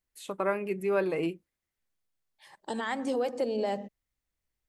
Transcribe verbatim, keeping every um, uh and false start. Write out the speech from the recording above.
الشطرنج دي ولا ايه؟ انا عندي هواية